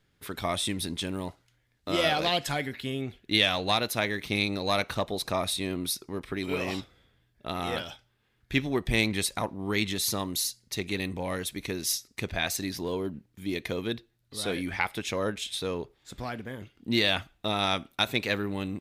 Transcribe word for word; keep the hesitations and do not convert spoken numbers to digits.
for costumes in general. Yeah, uh, a like, lot of Tiger King. Yeah, a lot of Tiger King. A lot of couples costumes were pretty lame. Uh, yeah. People were paying just outrageous sums to get in bars because capacity's lowered via COVID. Right. So you have to charge. So supply demand. Yeah. Uh, I think everyone